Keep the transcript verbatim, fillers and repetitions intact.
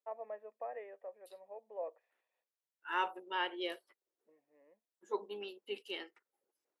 Tava, mas eu parei, eu tava jogando Roblox. Ave Maria. Uhum. Jogo de menino pequeno.